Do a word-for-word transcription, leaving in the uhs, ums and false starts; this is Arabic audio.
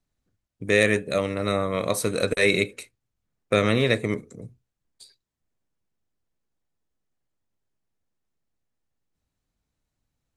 بارد او ان انا اقصد اضايقك، فاهماني؟ لكن